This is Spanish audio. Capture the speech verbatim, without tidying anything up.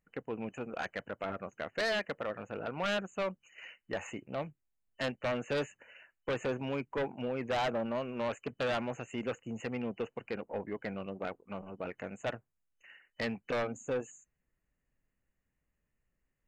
que pues muchos hay que prepararnos café, hay que prepararnos el almuerzo y así, ¿no? Entonces, pues es muy muy dado, ¿no? No es que pedamos así los quince minutos porque obvio que no nos va, no nos va a alcanzar. Entonces,